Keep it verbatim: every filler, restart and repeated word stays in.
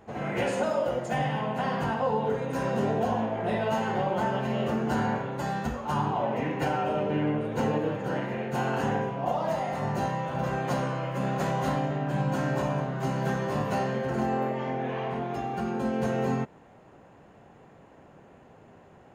This whole town I hold you to one hell of a running night. All you gotta do is go to drinking night. Oh yeah.